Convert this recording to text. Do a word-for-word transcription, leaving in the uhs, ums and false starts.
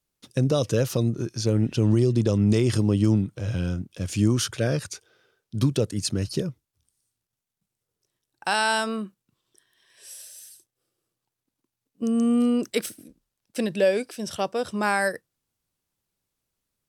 En dat, hè, van zo'n, zo'n reel die dan negen miljoen uh, views krijgt. Doet dat iets met je? Um, mm, ik vind het leuk, ik vind het grappig, maar